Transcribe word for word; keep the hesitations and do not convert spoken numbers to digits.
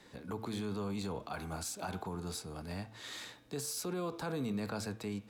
ろくじゅうど以上あります、アルコール度数はね。でそれを樽に寝かせていっ